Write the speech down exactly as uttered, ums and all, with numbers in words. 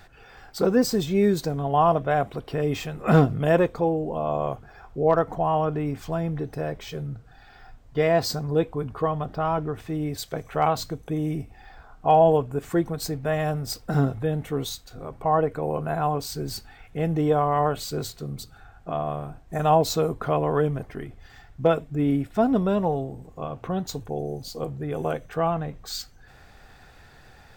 So this is used in a lot of applications, medical, uh, water quality, flame detection, gas and liquid chromatography, spectroscopy, all of the frequency bands of interest, uh, particle analysis, N D R R systems, uh, and also colorimetry. But the fundamental uh, principles of the electronics